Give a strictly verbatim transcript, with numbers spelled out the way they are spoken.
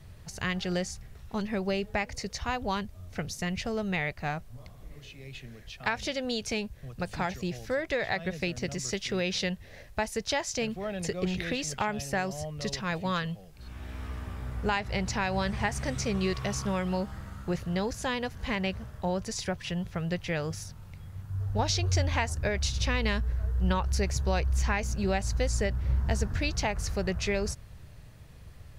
Los Angeles on her way back to Taiwan from Central America. After the meeting, McCarthy further aggravated the situation by suggesting to increase arms sales to Taiwan. Life in Taiwan has continued as normal, with no sign of panic or disruption from the drills. Washington has urged China not to exploit Tsai's U S visit as a pretext for the drills